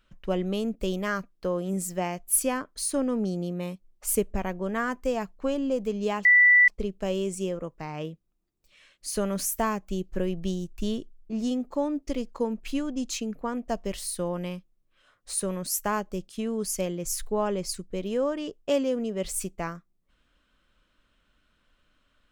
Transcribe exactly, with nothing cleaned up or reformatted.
attualmente in atto in Svezia sono minime se paragonate a quelle degli altri paesi europei. Sono stati proibiti gli incontri con più di cinquanta persone. Sono state chiuse le scuole superiori e le università.